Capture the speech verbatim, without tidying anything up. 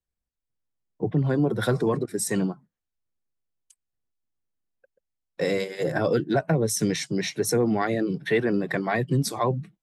اوبنهايمر دخلته برضه في السينما. أه هقول لا، بس مش مش لسبب معين غير ان كان معايا اتنين صحاب